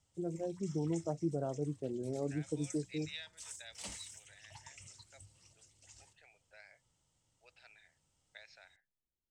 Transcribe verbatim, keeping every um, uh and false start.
लग रहा है कि दोनों काफी बराबर ही चल रहे हैं और जिस तरीके से इंडिया में जो डाइवोर्स हो रहे हैं उसका जो मुख्य मुद्दा है वो धन है, पैसा है।